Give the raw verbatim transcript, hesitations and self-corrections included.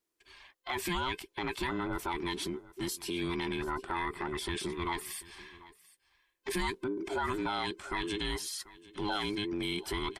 I feel like, and I can't remember if I've mentioned this to you in any of our prior conversations, but I've, I feel like part of my prejudice blinded me to the